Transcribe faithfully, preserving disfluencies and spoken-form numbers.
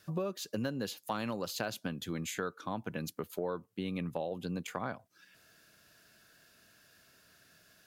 books, and then this final assessment to ensure competence before being involved in the trial.